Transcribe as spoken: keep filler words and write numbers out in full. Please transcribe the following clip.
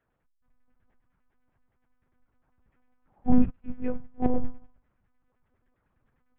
Хуй тебе в голову.